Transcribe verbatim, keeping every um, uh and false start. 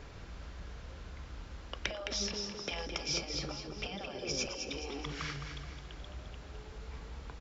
Пес, пятый сезон, первая серия.